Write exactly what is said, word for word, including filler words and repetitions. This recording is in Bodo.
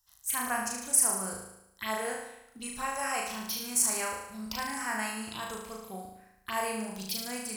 सांग्रांथि फोसावो आरो बिफा गाहाय खान्थिनि सायाव हमथानो हानायनि आदबफोरखौ आरिमु बिथिङै